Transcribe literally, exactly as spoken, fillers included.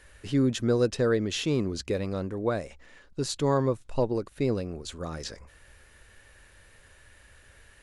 The huge military machine was getting underway. The storm of public feeling was rising.